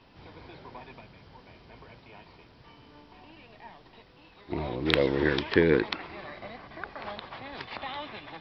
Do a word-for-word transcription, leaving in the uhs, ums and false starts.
Services provided by Bancorp Bank, member F D I C. Eating out can eat your I'll get over here to it.